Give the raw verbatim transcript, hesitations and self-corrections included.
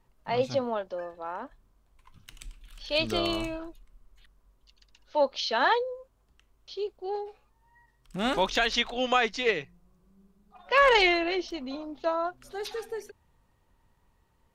A idzie Moldowa. Siedział... Focșani cu... Focșani și cu mai ce? Care e reședința? Stai, stai, stai, stai.